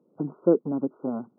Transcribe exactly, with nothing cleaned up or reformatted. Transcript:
I'm certain of it, sir.